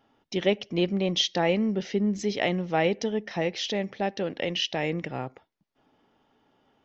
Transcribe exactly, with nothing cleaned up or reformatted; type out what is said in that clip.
Direkt neben den Steinen befinden sich eine weitere Kalksteinplatte und ein Steingrab.